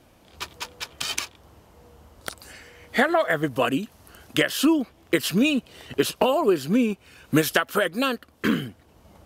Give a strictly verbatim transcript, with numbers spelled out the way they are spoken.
Hello everybody, guess who? It's me, it's always me, Mister Pregnant.